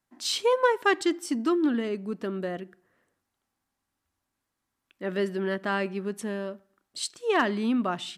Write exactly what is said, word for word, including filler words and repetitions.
Ce mai faceți, domnule Gutenberg?" Vezi dumneata, Ghivuță, știa limba și